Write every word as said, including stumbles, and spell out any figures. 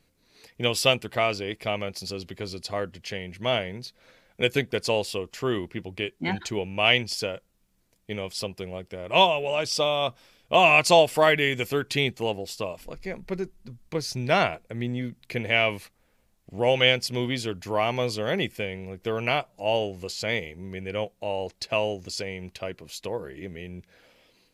You know, Santrakaze comments and says, because it's hard to change minds. And I think that's also true. People get yeah. into a mindset, you know, of something like that. Oh, well, I saw, oh, it's all Friday the thirteenth level stuff. Like, yeah, but, it, but it's not. I mean, you can have romance movies or dramas or anything. Like, they're not all the same. I mean, they don't all tell the same type of story. I mean,